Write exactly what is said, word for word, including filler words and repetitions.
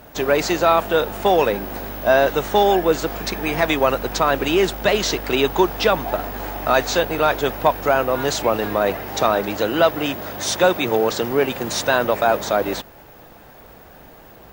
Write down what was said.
Races after falling. Uh, the fall was a particularly heavy one at the time, but he is basically a good jumper. I'd certainly like to have popped round on this one in my time. He's a lovely, scopy horse and really can stand off outside his